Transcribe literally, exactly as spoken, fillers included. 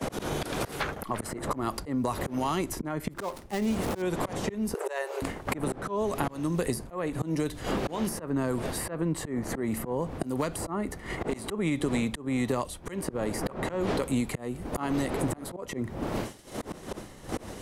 Obviously it's come out in black and white. Now if you've got any further questions, then give us a call. Our number is oh eight hundred, one seven oh, seven two three four and the website is w w w dot printerbase dot co dot u k. I'm Nick and thanks for watching.